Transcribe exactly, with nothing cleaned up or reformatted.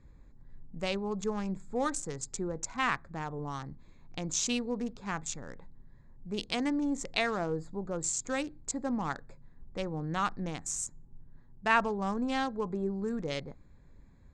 They will join forces to attack Babylon, and she will be captured. The enemy's arrows will go straight to the mark. They will not miss. Babylonia will be looted